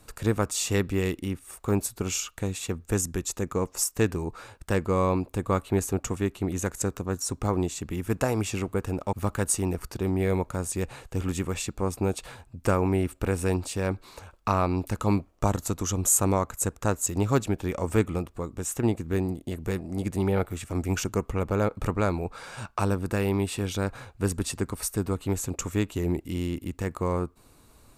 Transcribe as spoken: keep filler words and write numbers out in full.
odkrywać siebie i w końcu troszkę się wyzbyć tego wstydu, tego, tego jakim jestem człowiekiem i zaakceptować zupełnie siebie. I wydaje mi się, że w ogóle ten okres wakacyjny, w którym miałem okazję tych ludzi właśnie poznać, dał mi w prezencie Um, taką bardzo dużą samoakceptację. Nie chodzi mi tutaj o wygląd, bo jakby z tym jakby, jakby nigdy nie miałem jakiegoś tam większego problemu, ale wydaje mi się, że wyzbyć się tego wstydu, jakim jestem człowiekiem i, i tego,